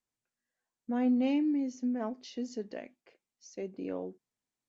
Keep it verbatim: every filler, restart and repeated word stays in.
“My name is Melchizedek,” said the old